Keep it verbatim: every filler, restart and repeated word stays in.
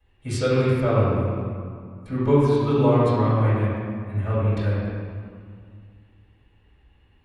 He suddenly fell on me, threw both his little arms around my neck, and held me tight.